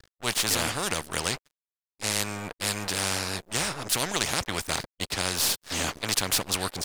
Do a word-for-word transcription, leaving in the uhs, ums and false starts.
which is yeah. unheard of, really. And and uh, yeah, so I'm really happy with that because yeah. anytime something's working